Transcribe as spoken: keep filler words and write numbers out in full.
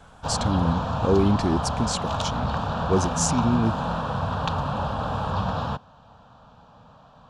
Its tone, owing to its construction, was exceedingly